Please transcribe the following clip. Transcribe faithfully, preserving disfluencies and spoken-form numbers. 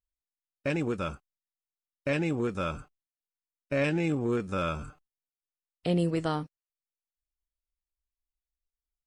Anywhither. Anywhither. Anywhither. Anywhither.